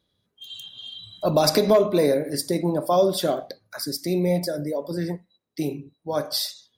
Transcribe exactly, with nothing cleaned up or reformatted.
A basketball player is taking a foul shot as his teammates on the opposing team watch.